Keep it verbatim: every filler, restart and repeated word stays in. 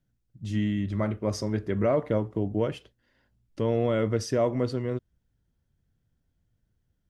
de, de manipulação vertebral, que é algo que eu gosto. Então, é, vai ser algo mais ou menos